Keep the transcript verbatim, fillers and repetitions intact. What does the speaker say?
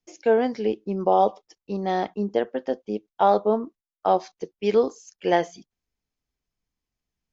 is currently involved in an interpretive album of the Beatles classics.